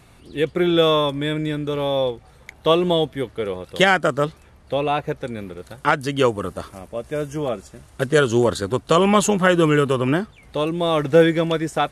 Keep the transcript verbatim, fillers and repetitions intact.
April many અંદર તલમાં ઉપયોગ કર્યો હતો. ક્યાં હતા તલ? તલ આ ખેતરની અંદર હતા, આ જ જગ્યા ઉપર હતા. હા, અત્યારે જુવાર છે. અત્યારે જુવાર છે. તો તલમાં શું ફાયદો મળ્યો હતો તમને? તલમાં અડધા વીઘામાંથી સાત